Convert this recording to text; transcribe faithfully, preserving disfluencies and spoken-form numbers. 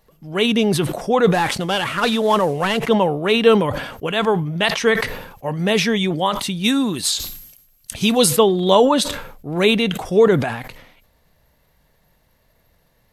ratings of quarterbacks, no matter how you want to rank them or rate them or whatever metric or measure you want to use. He was the lowest rated quarterback